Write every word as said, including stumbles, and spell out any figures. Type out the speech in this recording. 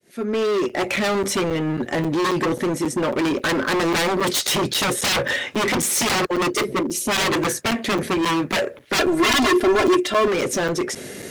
For me, accounting and, and legal things is not really, I'm, I'm a language teacher, so you can see I'm on a different side of the spectrum for you, but, but really from what you've told me, it sounds extremely